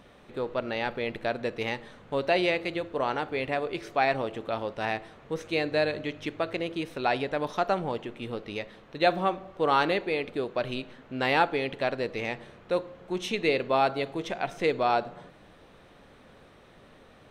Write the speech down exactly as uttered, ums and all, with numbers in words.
के ऊपर नया पेंट कर देते हैं। होता यह है कि जो पुराना पेंट है वो एक्सपायर हो चुका होता है, उसके अंदर जो चिपकने की सलाहियत है वो ख़त्म हो चुकी होती है। तो जब हम पुराने पेंट के ऊपर ही नया पेंट कर देते हैं तो कुछ ही देर बाद या कुछ अरसे बाद